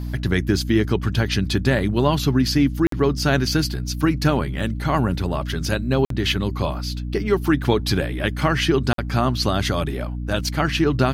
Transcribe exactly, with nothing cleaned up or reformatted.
Activate this vehicle protection today. Will also receive free roadside assistance, free towing, and car rental options at no additional cost. Get your free quote today at carshield dot com slash audio. That's carshield dot